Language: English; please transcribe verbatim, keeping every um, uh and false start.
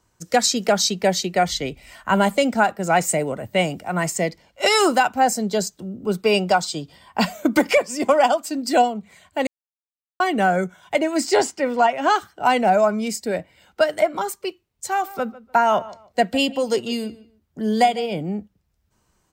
gushy, gushy, gushy, gushy. And I think I, because I say what I think, and I said, ooh, that person just was being gushy because you're Elton John. And he, I know. And it was just, it was like, huh, I know, I'm used to it. But it must be tough about the people that you let in